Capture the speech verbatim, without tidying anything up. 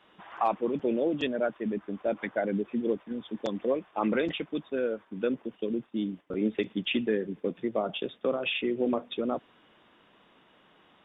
a apărut o nouă generație de țânțari pe care, desigur, o ținem sub control. Am reînceput să dăm cu soluții insecticide împotriva acestora și vom acționa.